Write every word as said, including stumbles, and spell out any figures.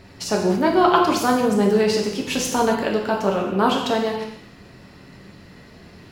Wejścia głównego, a tuż za nim znajduje się taki przystanek edukator na życzenie.